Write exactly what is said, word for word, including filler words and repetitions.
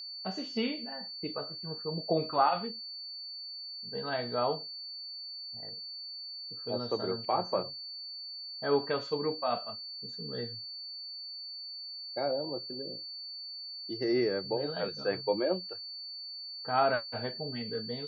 Assisti, né? Tipo, assisti um filme Conclave, bem legal. É, que foi é sobre o Papa? É o que é sobre o Papa, isso mesmo. Caramba, que legal. E aí, é bom, cara? Você recomenda? Cara, recomendo, é bem